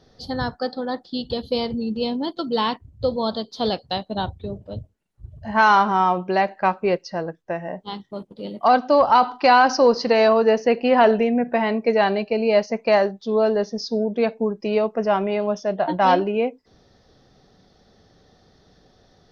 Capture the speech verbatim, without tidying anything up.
Action आपका थोड़ा ठीक है, फेयर मीडियम है, तो ब्लैक तो बहुत अच्छा लगता है फिर आपके ऊपर। हाँ हाँ, ब्लैक काफी अच्छा लगता है। ब्लैक बहुत बढ़िया लगता और तो आप क्या सोच रहे हो, जैसे कि हल्दी में पहन के जाने के लिए ऐसे कैजुअल, जैसे सूट या कुर्ती और पजामे वैसे डा- है। डाल लिए?